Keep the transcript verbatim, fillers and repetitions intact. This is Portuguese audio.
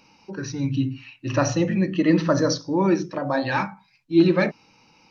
assim, que ele está sempre querendo fazer as coisas, trabalhar, e ele vai